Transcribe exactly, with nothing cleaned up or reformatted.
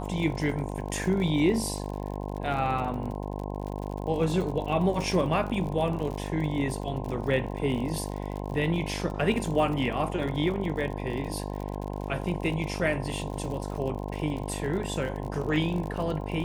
after you've driven for two years, um, or is it? I'm not sure. It might be one or two years on the red Ps. Then you, tra- I think it's one year. After a year on your red Ps, I think then you transition to what's called P two, so green coloured Ps.